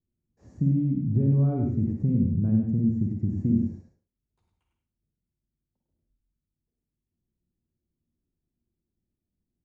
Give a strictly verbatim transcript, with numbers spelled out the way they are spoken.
sí January sixteen nineteen sixty six.